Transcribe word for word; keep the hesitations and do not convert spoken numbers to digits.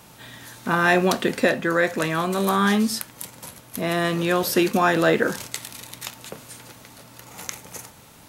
I want to cut directly on the lines, and you'll see why later.